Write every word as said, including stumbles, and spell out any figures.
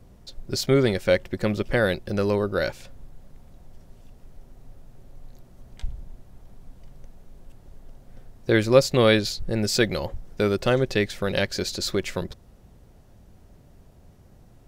The smoothing effect becomes apparent in the lower graph. There is less noise in the signal, though the time it takes for an axis to switch from